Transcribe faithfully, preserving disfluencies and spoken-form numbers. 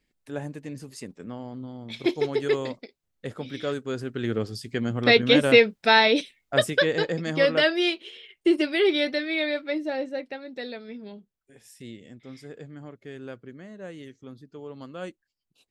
la gente tiene suficiente. No, no, dos como yo es complicado y puede ser peligroso, así que mejor la Para que primera. sepáis. Así que es, es mejor Yo la... también, si supieras que yo también había pensado exactamente lo mismo. Sí, entonces es mejor que la primera y el cloncito vos lo mandáis